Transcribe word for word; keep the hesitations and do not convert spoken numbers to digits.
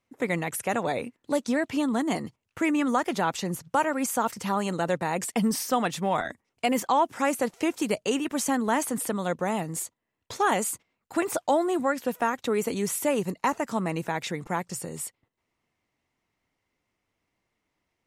for your next getaway, like European linen, premium luggage options, buttery soft Italian leather bags, and so much more. And is all priced at fifty to eighty percent less than similar brands. Plus, Quince only works with factories that use safe and ethical manufacturing practices.